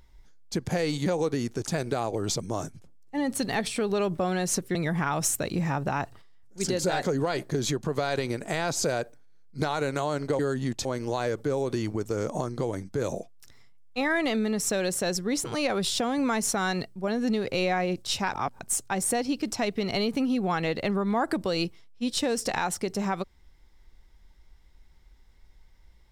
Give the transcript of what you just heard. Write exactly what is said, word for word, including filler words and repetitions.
to pay Utility the ten dollars a month. And it's an extra little bonus if you're in your house that you have that. We That's did exactly that. Right, because you're providing an asset, not an ongoing utility liability with an ongoing bill. Aaron in Minnesota says, recently I was showing my son one of the new A I chatbots. I said he could type in anything he wanted, and remarkably, he chose to ask it to have a